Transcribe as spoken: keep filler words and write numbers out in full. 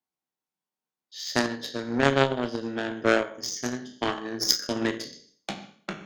Senator Miller was a member of the Senate Finance Committee.